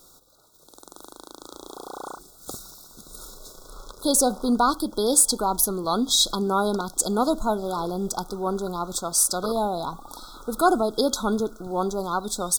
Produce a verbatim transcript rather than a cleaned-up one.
Okay, so I've been back at base to grab some lunch, and now I'm at another part of the island at the Wandering Albatross study area. We've got about eight hundred wandering albatross